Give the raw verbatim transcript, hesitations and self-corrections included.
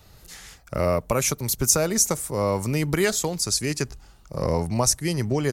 По расчетам специалистов, в ноябре солнце светит в Москве не более